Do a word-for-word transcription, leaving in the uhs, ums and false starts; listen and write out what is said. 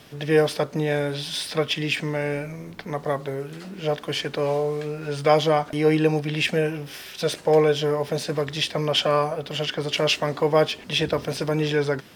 Dwie ostatnie straciliśmy, to naprawdę rzadko się to zdarza i o ile mówiliśmy w zespole, że ofensywa gdzieś tam nasza troszeczkę zaczęła szwankować, dzisiaj ta ofensywa nieźle zagrała.